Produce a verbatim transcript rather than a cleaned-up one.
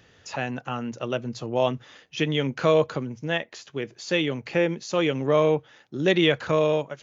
ten and eleven to one. Jin Young Ko comes next with Se Young Kim, So Young Ro, Lydia Ko.